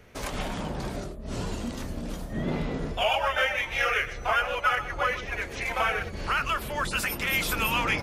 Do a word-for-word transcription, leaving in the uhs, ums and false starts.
All remaining units, final evacuation in T-minus... Rattler forces engaged in the loading